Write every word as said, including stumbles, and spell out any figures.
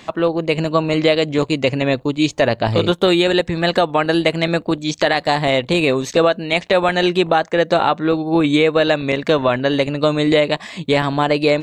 आप लोगों को देखने को मिल जाएगा, जो कि देखने में कुछ इस तरह का है। तो दोस्तों ये वाले फीमेल का बंडल देखने में कुछ इस तरह का है, ठीक है। उसके बाद नेक्स्ट बंडल की बात करें तो आप लोगों को ये वाला मेल का बंडल देखने को मिल जाएगा। ये हमारे गेम